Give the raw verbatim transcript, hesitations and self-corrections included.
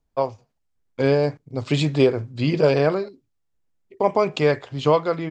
Ó, é, na frigideira. Vira ela e com a panqueca. Joga ali